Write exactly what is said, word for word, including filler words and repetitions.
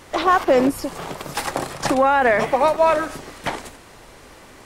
What happens to water? Not the hot water.